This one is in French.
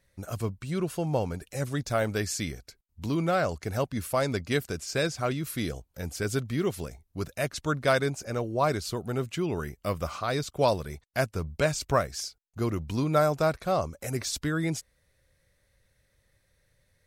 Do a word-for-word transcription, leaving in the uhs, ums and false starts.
of a beautiful moment every time they see it. Blue Nile can help you find the gift that says how you feel and says it beautifully, with expert guidance and a wide assortment of jewelry of the highest quality at the best price. Go to Blue Nile dot com and experience